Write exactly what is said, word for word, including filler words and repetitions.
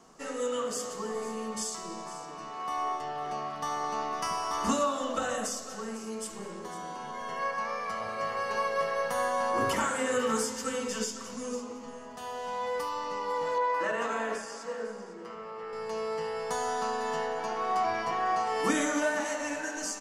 Pulled by a strange wind, we're carrying the strangest crew that ever sinned. We're